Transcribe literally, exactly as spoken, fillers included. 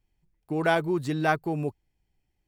कोडागू जिल्लाको मुख्